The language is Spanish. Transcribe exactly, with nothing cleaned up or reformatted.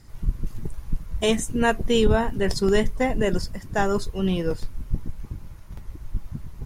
Es nativa del sudeste de los Estados Unidos.